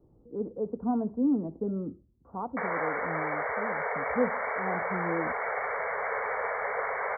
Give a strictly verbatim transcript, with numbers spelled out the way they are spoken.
it, it's a common theme that's been propagated in the press and pushed onto